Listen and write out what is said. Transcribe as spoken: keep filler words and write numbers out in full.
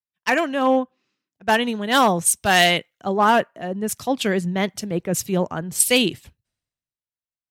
I don't know about anyone else, but a lot in this culture is meant to make us feel unsafe.